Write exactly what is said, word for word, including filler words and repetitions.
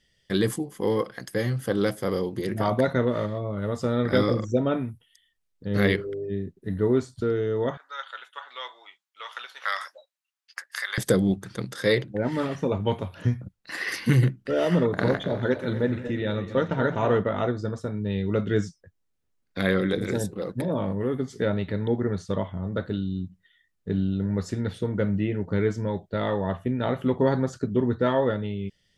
كلفه فهو انت فاهم فاللفه بقى وبيرجع وكده. بعدك بقى اه يعني مثلا انا رجعت اه. بالزمن، ايوه. إيه، اتجوزت واحده، خلفت واحد اللي هو ابوي اللي هو خلفني في خمس اه. خلفت ابوك انت متخيل؟ يا عم انا اصلا لخبطه. يا عم انا ما بتفرجش على حاجات آه. الماني كتير، يعني أنا اتفرجت على حاجات عربي بقى، عارف زي مثلا ولاد رزق. ايوه ولاد مثلا رزق بقى وكده. اه ولاد رزق يعني كان مجرم الصراحه. عندك ال... الممثلين نفسهم جامدين وكاريزما وبتاع، وعارفين، عارف لو كل واحد ماسك الدور بتاعه يعني.